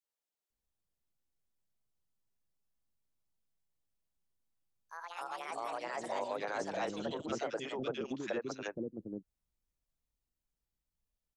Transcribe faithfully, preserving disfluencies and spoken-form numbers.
اه يعني عايز اه يعني عايز عايز مثلا مثلا بديله بديله مدخلات مثلا.